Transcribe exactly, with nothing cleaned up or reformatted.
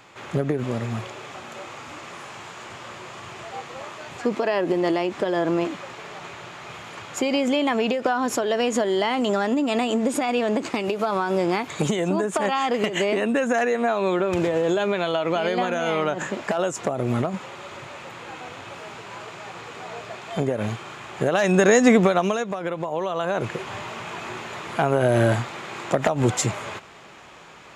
எப்படி இருக்கு பாருங்க. சூப்பராக இருக்குது இந்த லைட் கலருமே. சீரியஸ்லி நான் வீடியோக்காக சொல்லவே சொல்ல, நீங்கள் வந்தீங்கன்னா இந்த சாரீ வந்து கண்டிப்பாக வாங்குங்க. சூப்பராக இருக்குது. எந்த சாரியுமே அவங்க விட முடியாது, எல்லாமே நல்லாயிருக்கும். அதே மாதிரி அதோட கலர்ஸ் பாருங்க மேடம். இங்கே இருங்க, இதெல்லாம் இந்த ரேஞ்சுக்கு இப்போ நம்மளே பார்க்குறப்போ அவ்வளோ அழகாக இருக்குது அந்த பட்டாம்பூச்சி.